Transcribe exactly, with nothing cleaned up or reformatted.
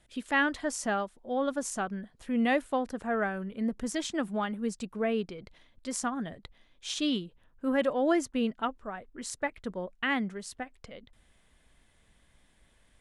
she found herself all of a sudden, through no fault of her own, in the position of one who is degraded, dishonoured, she who had always been upright, respectable, and respected.